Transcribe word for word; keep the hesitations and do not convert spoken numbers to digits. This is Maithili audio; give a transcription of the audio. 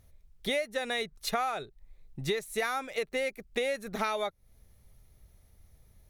के जनैत छल जे श्याम एतेक तेज धावक।